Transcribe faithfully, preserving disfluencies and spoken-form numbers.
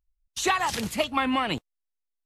Shut up and take my money!